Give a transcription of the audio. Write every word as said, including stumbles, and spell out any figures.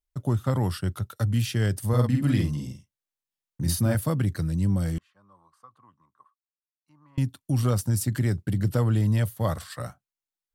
такой хорошей, как обещает в объявлении. Мясная фабрика, нанимающая новых сотрудников, имеет ужасный секрет приготовления фарша.